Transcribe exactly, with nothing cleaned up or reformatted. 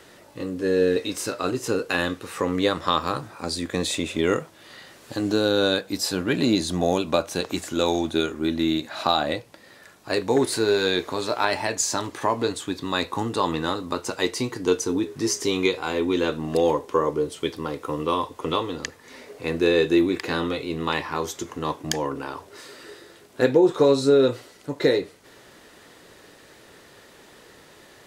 and uh, it's a little amp from Yamaha, as you can see here, and uh, it's uh, really small, but uh, it loads uh, really high. I bought because uh, I had some problems with my condominal, but I think that uh, with this thing I will have more problems with my condo condominal, and uh, they will come in my house to knock more now. I bought because uh, okay,